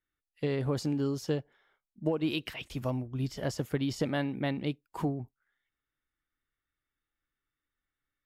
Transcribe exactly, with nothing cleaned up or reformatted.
øh, hos en ledelse, hvor det ikke rigtig var muligt. Altså fordi simpelthen man ikke kunne